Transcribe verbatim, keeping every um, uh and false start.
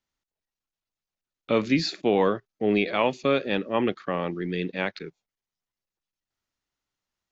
Of these four, only Alpha and Omicron remain active.